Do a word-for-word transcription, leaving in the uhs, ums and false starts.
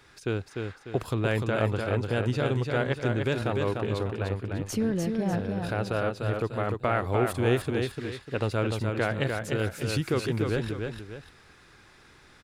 te, te, te opgelijnd daar aan de grens. Ja, die zouden elkaar echt in de weg gaan lopen in zo'n klein gebied. Tuurlijk, ja. Uh, Gaza heeft ook maar een paar hoofdwegen. Dus ja, dan zouden ze elkaar echt uh, fysiek ook in de weg.